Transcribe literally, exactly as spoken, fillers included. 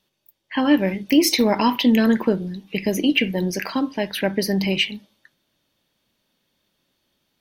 However, these two are often non-equivalent because each of them is a complex representation.